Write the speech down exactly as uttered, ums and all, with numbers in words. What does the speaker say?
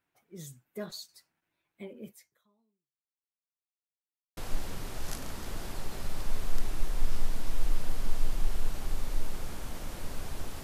is dust, and it's